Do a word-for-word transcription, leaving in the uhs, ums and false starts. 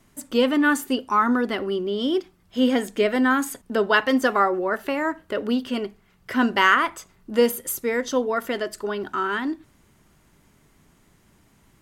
He's given us the armor that we need. He has given us the weapons of our warfare that we can combat this spiritual warfare that's going on.